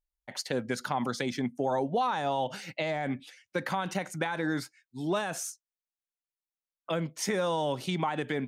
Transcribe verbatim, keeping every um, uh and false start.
to this conversation for a while, and the context matters less until he might have been